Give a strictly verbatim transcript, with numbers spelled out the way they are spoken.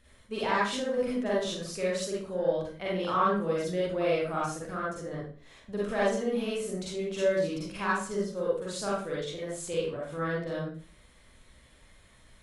The action of the convention scarcely cold, and the envoys midway across the continent, the president hastened to New Jersey to cast his vote for suffrage in a state referendum.